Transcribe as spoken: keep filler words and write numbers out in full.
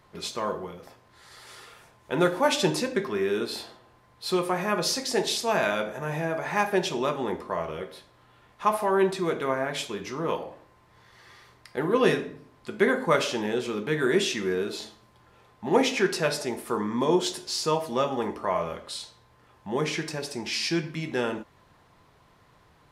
to start with. And their question typically is, so if I have a six inch slab and I have a half inch of leveling product, how far into it do I actually drill? And really the bigger question is, or the bigger issue is, moisture testing for most self-leveling products, moisture testing should be done